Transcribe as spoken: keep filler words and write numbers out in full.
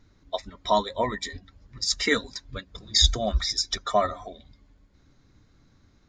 of Nepali origin, was killed when police stormed his Jakarta home.